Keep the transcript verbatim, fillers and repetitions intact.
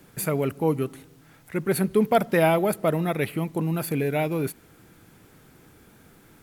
Nezahualcóyotl representó un parteaguas para una región con un acelerado desarrollo